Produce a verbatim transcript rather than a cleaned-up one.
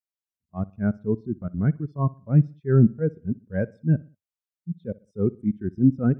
Podcast hosted by Microsoft Vice Chair and President Brad Smith. Each episode features insight